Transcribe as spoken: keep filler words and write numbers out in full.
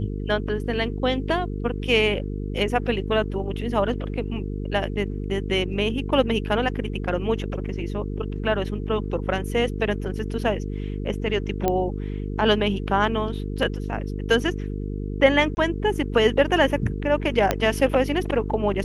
No, entonces tenla en cuenta porque esa película tuvo muchos insabores porque mm, la- de- desde México los mexicanos la criticaron mucho porque se hizo, porque claro, es un productor francés, pero entonces tú sabes, estereotipó a los mexicanos, o sea, tú sabes. Entonces, tenla en cuenta, si puedes verla, esa creo que ya, ya se fue de cines, pero como ya